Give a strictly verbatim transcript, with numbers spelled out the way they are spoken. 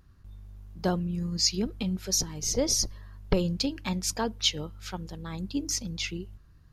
The museum emphasizes painting and sculpture from the nineteenth century.